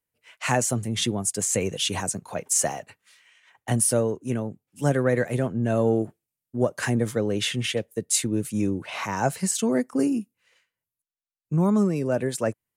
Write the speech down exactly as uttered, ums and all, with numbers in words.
has something she wants to say that she hasn't quite said. And so, you know, letter writer, I don't know what kind of relationship the two of you have historically. Normally letters like